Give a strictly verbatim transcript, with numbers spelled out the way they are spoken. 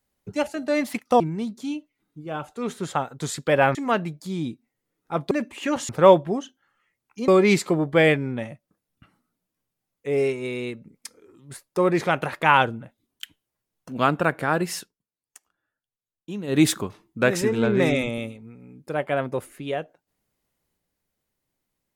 Γιατί αυτό είναι το ένθικτο. Η νίκη για αυτούς τους, τους υπεράνω σημαντική από το είναι ποιος ανθρώπους είναι το ρίσκο που παίρνουν ε, στο ρίσκο να τρακάρουν. Που αν τρακάρεις είναι ρίσκο. Εντάξει, δεν δηλαδή... είναι τράκαρα με το Fiat.